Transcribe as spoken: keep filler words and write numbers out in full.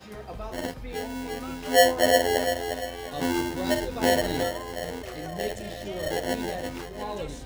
You're about to feel a much more of progressive idea in making sure that we have equality